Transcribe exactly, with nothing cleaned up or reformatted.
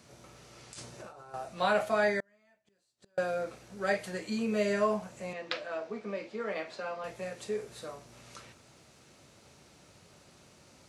uh, modify your amp, just uh, write to the email, and uh, we can make your amp sound like that too. So.